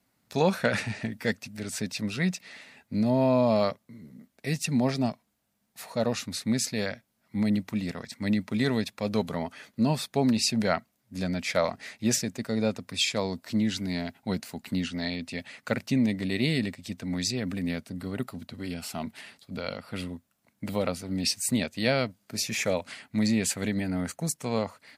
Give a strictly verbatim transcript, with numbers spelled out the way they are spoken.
плохо, как теперь с этим жить, но этим можно в хорошем смысле манипулировать, манипулировать по-доброму. Но вспомни себя для начала. Если ты когда-то посещал книжные, ой, тьфу, книжные эти картинные галереи или какие-то музеи, блин, я это говорю, как будто бы я сам туда хожу два раза в месяц. Нет, я посещал музеи современного искусства,